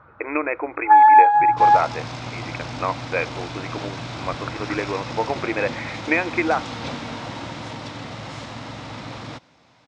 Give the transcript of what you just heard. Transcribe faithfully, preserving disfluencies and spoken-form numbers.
non è comprimibile, vi ricordate? Fisica, no? Cioè, così come un mattoncino di Lego non si può comprimere, neanche là